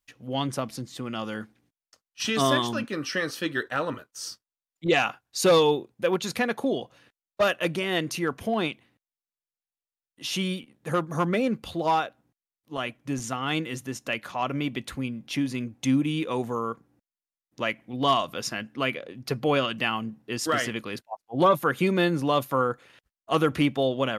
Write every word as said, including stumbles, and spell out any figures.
one substance to another. She essentially um, can transfigure elements. Yeah, so that which is kind of cool. But again, to your point, she her her main plot like design is this dichotomy between choosing duty over like love, like to boil it down as specifically right. as possible. Love for humans, love for other people, whatever.